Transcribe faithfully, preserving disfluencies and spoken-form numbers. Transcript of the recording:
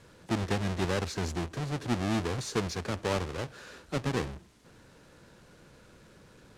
Contenen diverses dites atribuïdes sense cap ordre aparent.